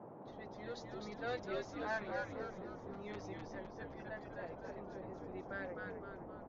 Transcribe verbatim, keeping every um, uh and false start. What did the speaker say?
It used to melodious arias, music that reflects into his lyric.